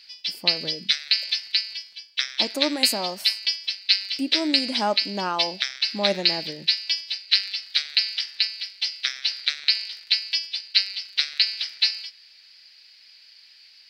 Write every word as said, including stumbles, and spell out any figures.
forward. I told myself, people need help now more than ever.